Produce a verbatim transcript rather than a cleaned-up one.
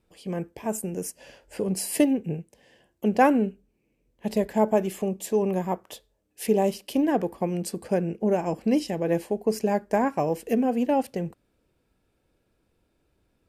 jemand Passendes für uns finden. Und dann hat der Körper die Funktion gehabt, vielleicht Kinder bekommen zu können oder auch nicht, aber der Fokus lag darauf, immer wieder auf dem